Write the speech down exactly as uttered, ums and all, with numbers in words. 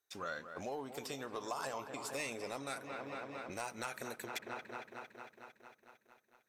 Right. The more we continue to rely on these things, and I'm not, I'm not, I'm not knocking the computer.